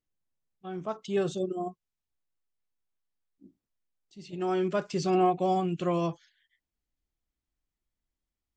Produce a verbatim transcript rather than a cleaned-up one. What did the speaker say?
No, infatti io sono, sì, sì, no, infatti sono contro.